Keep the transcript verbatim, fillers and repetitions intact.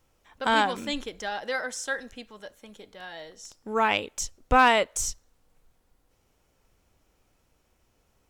But people um, think it does. There are certain people that think it does. Right. But